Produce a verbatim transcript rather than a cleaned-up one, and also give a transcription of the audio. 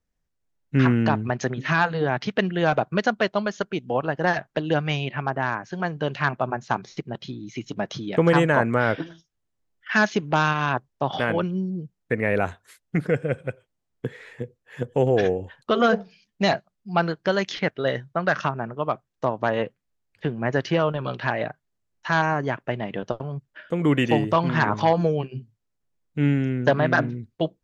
อืขากลับมันมจะมีท่าเรือที่เป็นเรือแบบไม่จำเป็นต้องเป็นสปีดโบ๊ทอะไรก็ได้เป็นเรือเมล์ธรรมดาซึ่งมันเดินทางประมาณสามสิบนาทีสี่สิบนาทีอะก็ไม่ได้ข้ามเกาะนานมากห้าสิบบาทต่อคนั่นนเป็นไงล่ะโอ้โหก็เลยเนี่ยมันก็เลยเข็ดเลยตั้งแต่คราวนั้นก็แบบต่อไปถึงแม้จะเที่ยวในเมืองไทยอ่ะถ้าอยากไปไหนเดี๋ยวต้องต้องดูดีคงต้องหาๆอืมข้อมูลอืมแต่ไม่แบบอืมปุ๊บ